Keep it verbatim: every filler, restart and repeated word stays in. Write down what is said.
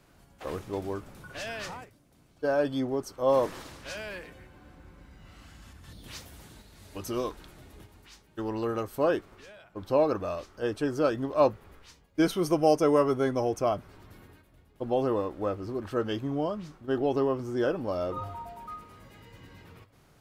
Start with billboard. Hey! Daggy, what's up? Hey! What's up? You want to learn how to fight? Yeah. What I'm talking about. Hey, check this out. You can, oh, this was the multi-weapon thing the whole time. The multi-weapons. I'm going to try making one. Make multi-weapons in the item lab.